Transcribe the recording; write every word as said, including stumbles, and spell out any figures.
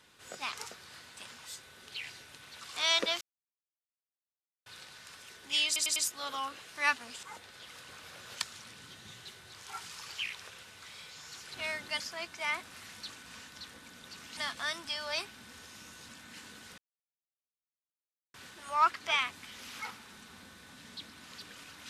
And if these little rubbers, they're just like that. Now undo it. Walk back.